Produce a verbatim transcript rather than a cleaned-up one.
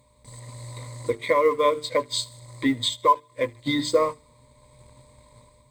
The caravans had been stopped at Giza.